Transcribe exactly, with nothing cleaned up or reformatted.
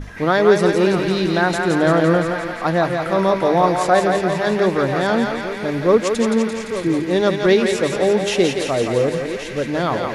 When I was an A V Master Mariner, I'd have come up alongside of him hand over hand and broached him to in a brace of old shakes I would, but now